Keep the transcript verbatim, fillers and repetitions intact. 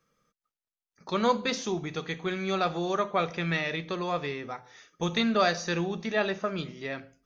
Conobbe subito che quel mio lavoro qualche merito lo aveva, potendo essere utile alle famiglie.